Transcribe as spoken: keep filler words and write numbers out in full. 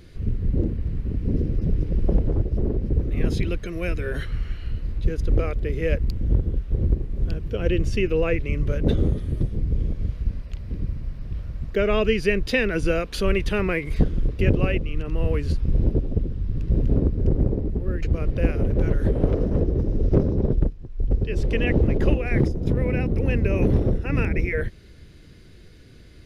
Nasty looking weather, just about to hit. I, I didn't see the lightning, but got all these antennas up, so anytime I get lightning, I'm always worried about that. I better disconnect my coax and throw it out the window. I'm out of here.